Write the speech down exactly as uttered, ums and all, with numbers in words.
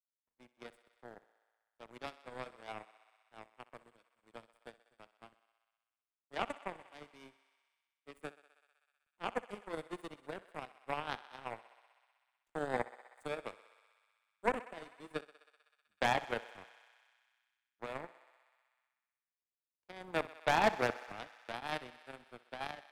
B T S support. So we don't go over our, our upper limit and we don't spend too much money. The other problem maybe is that other people are visiting websites via our core server. What if they visit bad websites? Well, can the bad website, bad in terms of bad